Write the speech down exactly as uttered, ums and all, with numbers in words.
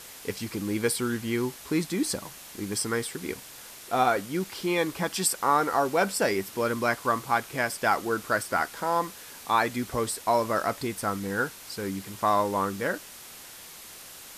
If you can leave us a review, please do so. Leave us a nice review. Uh, you can catch us on our website. It's blood and black rum podcast dot wordpress dot com. I do post all of our updates on there, so you can follow along there.